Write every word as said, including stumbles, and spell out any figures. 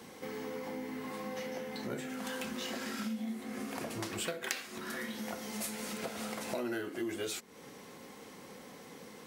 Right. One sec. What I'm going to do is this.